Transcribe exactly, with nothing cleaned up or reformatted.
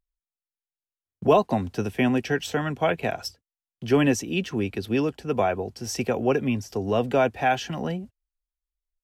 Welcome to the Family Church Sermon Podcast. Join us each week as we look to the Bible to seek out what it means to love God passionately